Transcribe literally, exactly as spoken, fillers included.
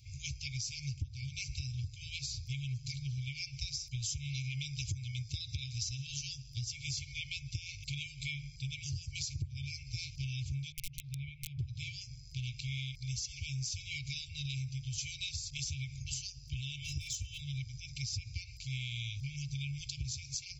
Basta que sean los protagonistas de los clubes, vemos los cargos relevantes, pero son una herramienta fundamental para el desarrollo, así que simplemente creo que tenemos dos meses por delante para difundir mucho el talento deportivo, para que le sirva en serio a cada una de las instituciones ese recurso, pero además de eso, vuelvo a repetir que sepan que vamos a tener mucha presencia.